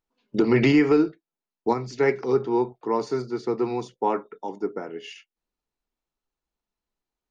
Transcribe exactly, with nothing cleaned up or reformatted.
The medieval, once-dyke earthwork crosses the southernmost part of the parish.